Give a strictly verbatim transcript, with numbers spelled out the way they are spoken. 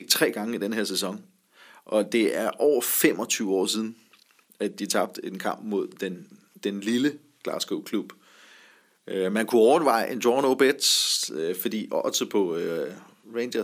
tre gange i den her sæson. Og det er over femogtyve år siden, at de tabte en kamp mod den, den lille Glasgow-klub. Man kunne overveje en draw no bets, fordi oddset på Rangers